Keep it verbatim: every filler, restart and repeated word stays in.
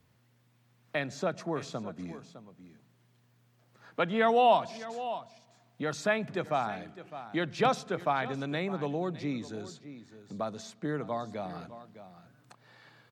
And such were some of you. But ye are washed, you're sanctified, you're justified in the name of the Lord Jesus and by the Spirit of our God.